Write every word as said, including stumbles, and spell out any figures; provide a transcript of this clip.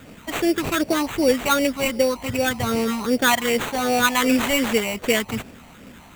Sunt ușor confuzi, au nevoie de o perioadă în care să analizeze ceea ce